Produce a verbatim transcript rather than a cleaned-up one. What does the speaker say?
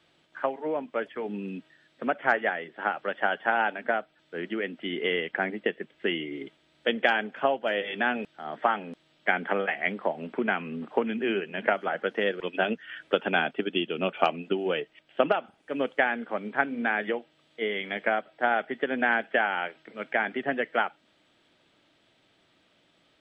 เข้าร่วมประชุมสมัชชาใหญ่สหประชาชาตินะครับหรือ ยู เอ็น จี เอ ครั้งที่เจ็ดสิบสี่เป็นการเข้าไปนั่งฟังการแถลงของผู้นำคนอื่นๆนะครับหลายประเทศรวมทั้งประธานาธิบดีโดนัลด์ทรัมป์ด้วยสำหรับกำหนดการของท่านนายกเองนะครับถ้าพิจารณาจากกำหนดการที่ท่านจะกลับ